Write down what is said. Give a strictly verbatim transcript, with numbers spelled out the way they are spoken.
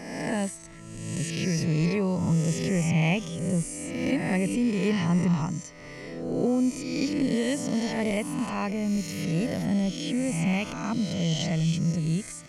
Das Video und das Track im Magazin Hand in Hand. Und ich bin Iris und ich war die letzten Tage mit Fred auf einer Curious Hack Abenteuer Challenge unterwegs.